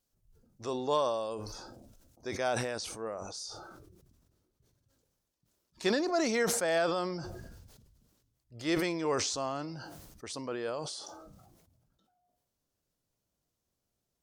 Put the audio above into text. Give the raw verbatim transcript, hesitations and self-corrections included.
the love that God has for us. Can anybody here fathom giving your son for somebody else?